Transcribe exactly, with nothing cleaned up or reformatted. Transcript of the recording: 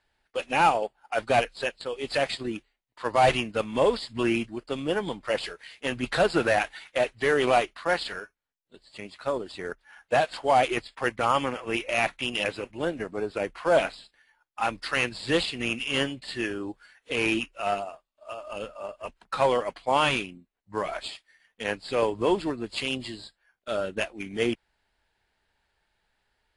But now I've got it set so it's actually providing the most bleed with the minimum pressure. And because of that, at very light pressure, let's change colors here, that's why it's predominantly acting as a blender. But as I press, I'm transitioning into a, uh, a, a, a color applying brush. And so those were the changes uh, that we made.